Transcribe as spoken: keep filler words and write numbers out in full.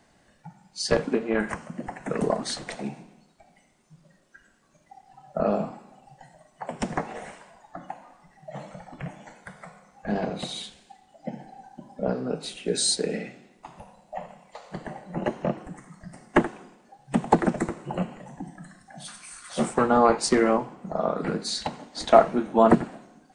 set linear velocity uh, as, well, let's just say so for now at zero. Uh, let's start with one.